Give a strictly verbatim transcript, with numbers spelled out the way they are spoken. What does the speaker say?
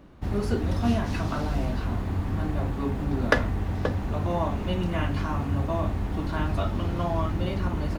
รู้สึกไม่ค่อยอยากทำอะไรอะค่ะมันแบบเบื่อแล้วก็ไม่มีงานทำแล้วก็สุดท้ายก็นอนไม่ได้ทำอะไร